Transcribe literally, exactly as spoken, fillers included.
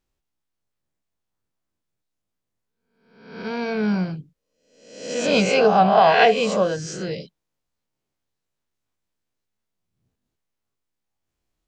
嗯，其实你是一个环保、爱地球人士诶。